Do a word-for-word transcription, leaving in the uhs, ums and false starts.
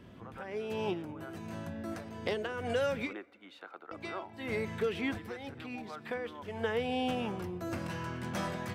pain. And I know you get sick 'cause you think he's cursed your name.